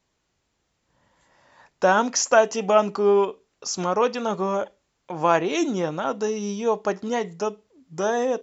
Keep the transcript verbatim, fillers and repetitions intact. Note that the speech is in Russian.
там кстати банку смородинного варенья надо ее поднять до до этого